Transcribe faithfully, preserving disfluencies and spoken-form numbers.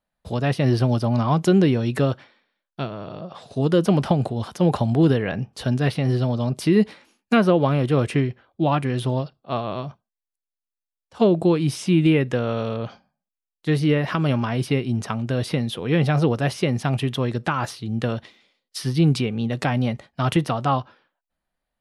活在现实生活中，然后真的有一个呃活得这么痛苦这么恐怖的人存在现实生活中，其实那时候网友就有去挖掘说呃透过一系列的就是他们有埋一些隐藏的线索，有点像是我在线上去做一个大型的实境解谜的概念，然后去找到